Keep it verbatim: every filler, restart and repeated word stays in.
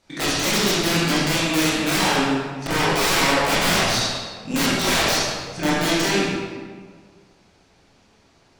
Because Jesus went the one way now for our us, not just through the